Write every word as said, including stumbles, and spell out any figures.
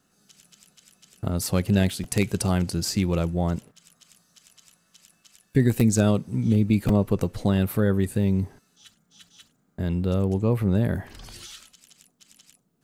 Uh, so I can actually take the time to see what I want. Figure things out, maybe come up with a plan for everything, and uh, we'll go from there.